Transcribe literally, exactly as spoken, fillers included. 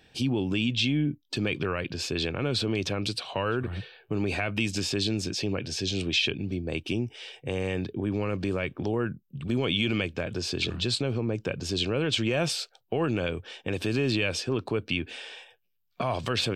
He will lead you to make the right decision. I know so many times it's hard right. when we have these decisions that seem like decisions we shouldn't be making. And we want to be like, Lord, we want you to make that decision. Right. Just know he'll make that decision, whether it's yes or no. And if it is yes, he'll equip you. Oh, verse